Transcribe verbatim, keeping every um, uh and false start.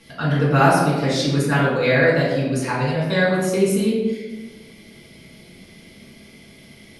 under the bus because she was not aware that he was having an affair with Stacey.